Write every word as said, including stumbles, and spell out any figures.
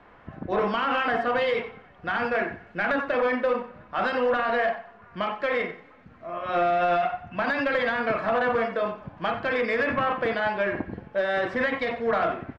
ஒரு மாகாண சபையை நாங்கள் நடத்த வேண்டும். அதனூடாக மக்களின் மனங்களை நாங்கள் கவர வேண்டும். மக்களின் எதிர்பார்ப்பை நாங்கள் சிதைக்க கூடாது.